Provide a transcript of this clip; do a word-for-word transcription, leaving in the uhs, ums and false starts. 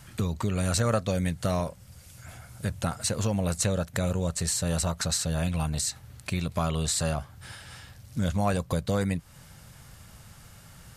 Joo, kyllä. Ja seuratoimintaa, että se, suomalaiset seurat käy Ruotsissa ja Saksassa ja Englannissa kilpailuissa ja myös maajoukkojen toiminta.